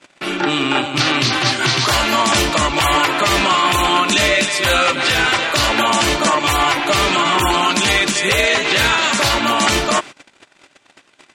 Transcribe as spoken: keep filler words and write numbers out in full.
Mm-hmm. Come on, come on, come on, let's love Jah. Come on, come on, come on, let's hate Jah. Come on, come on.